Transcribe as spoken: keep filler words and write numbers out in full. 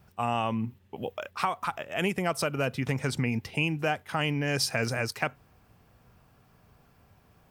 Um, how, how anything outside of that do you think has maintained that kindness, has has kept